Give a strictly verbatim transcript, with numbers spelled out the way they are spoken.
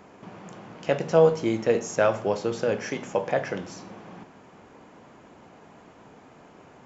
Capitol Theatre itself was also a treat for patrons